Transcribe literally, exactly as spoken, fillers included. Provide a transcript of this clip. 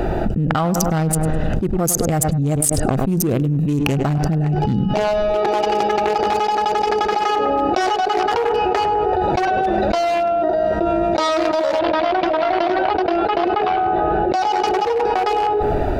Den Ausweis, die Post erst jetzt auf visuellem Wege weiterleiten.